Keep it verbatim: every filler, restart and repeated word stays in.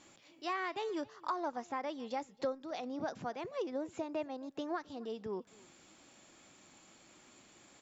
Yeah, then you all of a sudden you just don't do any work for them. Why you don't send them anything? What can they do?